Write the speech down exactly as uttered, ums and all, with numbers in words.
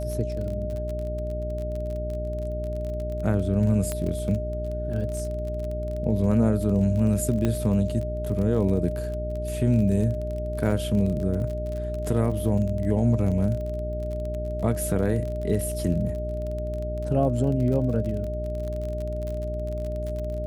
seçiyorum burada. Erzurum Hınıs diyorsun. Evet. O zaman Erzurum Hınıs'ı bir sonraki tura yolladık. Şimdi karşımızda Trabzon Yomra mı? Aksaray Eskil mi? Trabzon Yomra diyorum.